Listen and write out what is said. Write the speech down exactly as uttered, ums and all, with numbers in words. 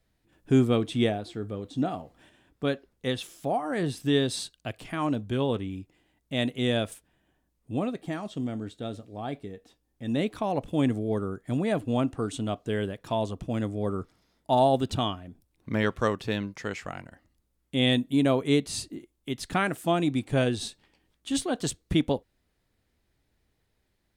who votes yes or votes no. But as far as this accountability, and if one of the council members doesn't like it and they call a point of order, and we have one person up there that calls a point of order all the time. Mayor Pro Tem Trish Reiner. And, you know, it's it's kind of funny because just let this people